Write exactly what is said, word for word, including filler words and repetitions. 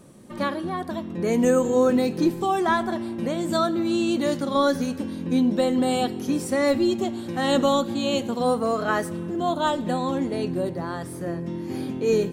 Cariâtre, des neurones qui folâtrent, des ennuis de transit, une belle-mère qui s'invite, un banquier trop vorace, le moral dans les godasses. Et